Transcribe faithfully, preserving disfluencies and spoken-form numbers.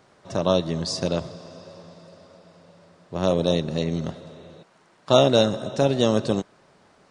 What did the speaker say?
تراجم السلف وهؤلاء الأئمة. قال: ترجمة